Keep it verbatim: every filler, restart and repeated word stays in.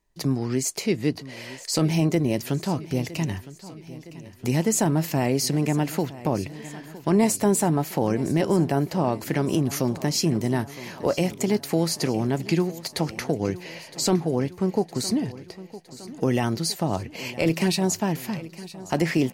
Morris huvud som hängde ned från takbjälkarna. Det hade samma färg som en gammal fotboll och nästan samma form med undantag för de insjunkna kinderna och ett eller två strån av grovt torrt hår som håret på en kokosnöt. Orlandos far, eller kanske hans farfar, hade skilt